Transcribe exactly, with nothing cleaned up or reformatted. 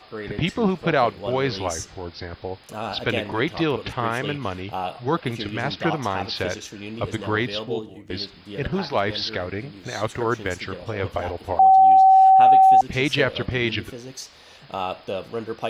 The people who put out Boys Life, for example, uh, spend again, a great deal of time briefly. and money uh, working to master the mindset of the grade school boys in whose life scouting and outdoor adventure play a vital part. Page after page of physics, uh, the render pipe